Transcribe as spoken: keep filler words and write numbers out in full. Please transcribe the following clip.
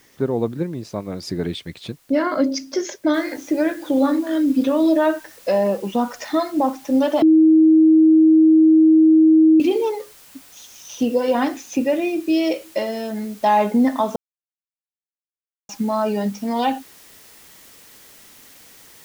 olabilir mi insanların sigara içmek için? Ya açıkçası ben sigara kullanmayan biri olarak e, uzaktan baktığımda da birinin sigara yani sigarayı bir e, derdini azaltma yöntemi olarak